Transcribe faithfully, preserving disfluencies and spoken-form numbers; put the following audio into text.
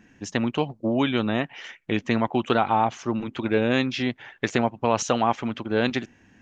Eles têm muito orgulho, né? Eles têm uma cultura afro muito grande, eles têm uma população afro muito grande.